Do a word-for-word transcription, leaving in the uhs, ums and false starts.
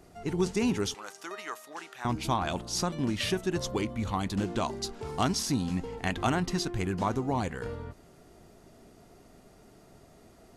It was dangerous when a thirty or forty pound child suddenly shifted its weight behind an adult, unseen and unanticipated by the rider.